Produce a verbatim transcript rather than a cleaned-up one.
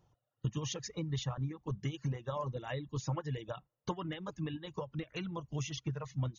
तो जो शख्स इन निशानियों को देख लेगा और दलाइल को समझ लेगा तो वो नेमत मिलने को अपने इल्म और कोशिश की तरफ मंसूब